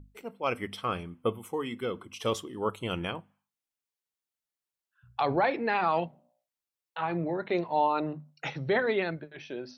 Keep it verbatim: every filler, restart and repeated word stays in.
taking up a lot of your time, but before you go, could you tell us what you're working on now? Uh, right now, I'm working on a very ambitious